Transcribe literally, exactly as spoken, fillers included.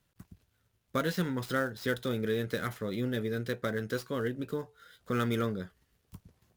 Parece mostrar cierto ingrediente afro y un evidente parentesco rítmico con la milonga.